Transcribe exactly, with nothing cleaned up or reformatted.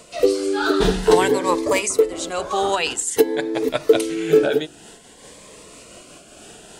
I want to go to a place where there's no boys. I mean